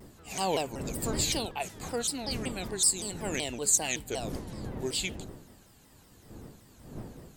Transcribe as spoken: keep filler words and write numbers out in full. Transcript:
However, the first show I personally remember seeing her in was Seinfeld, where she